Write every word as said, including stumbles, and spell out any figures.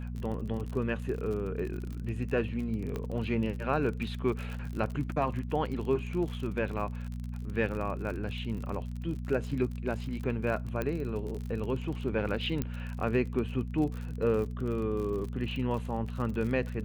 dans, dans le commerce euh, des États-Unis euh, en général, puisque la plupart du temps, ils ressourcent vers la, vers la, la, la Chine. Alors, toute la, la Silicon Valley, elle, elle ressource vers la Chine avec ce taux euh, que, que les Chinois sont en train de mettre et